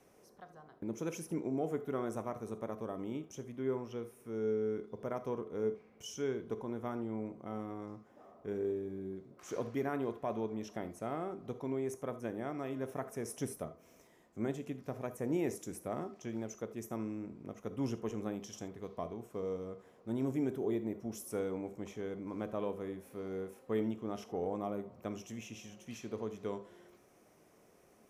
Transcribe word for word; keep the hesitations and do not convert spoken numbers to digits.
sprawdzane? No przede wszystkim umowy, które mamy zawarte z operatorami, przewidują, że w, operator przy dokonywaniu, przy odbieraniu odpadu od mieszkańca dokonuje sprawdzenia, na ile frakcja jest czysta. W momencie, kiedy ta frakcja nie jest czysta, czyli na przykład jest tam na przykład duży poziom zanieczyszczeń tych odpadów, no nie mówimy tu o jednej puszce, umówmy się, metalowej w, w pojemniku na szkło, no ale tam rzeczywiście, rzeczywiście dochodzi do